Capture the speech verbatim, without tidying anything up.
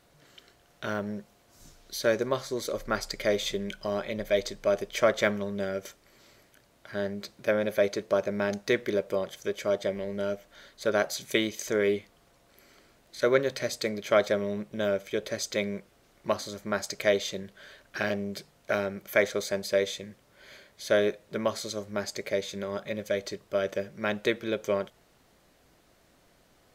Um, so the muscles of mastication are innervated by the trigeminal nerve, and they're innervated by the mandibular branch of the trigeminal nerve, so that's V three. So when you're testing the trigeminal nerve, you're testing muscles of mastication and um, facial sensation. So the muscles of mastication are innervated by the mandibular branch.